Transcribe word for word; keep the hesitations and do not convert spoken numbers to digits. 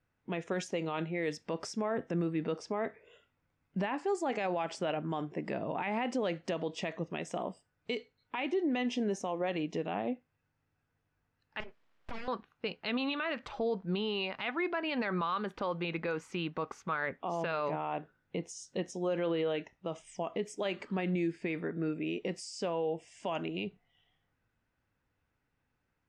my first thing on here is Booksmart, the movie Booksmart. That feels like I watched that a month ago. I had to like double check with myself. It. I didn't mention this already, did I? I don't think. I mean, you might have told me. Everybody and their mom has told me to go see Booksmart. Oh so. my god, it's it's literally like the fun. It's like my new favorite movie. It's so funny.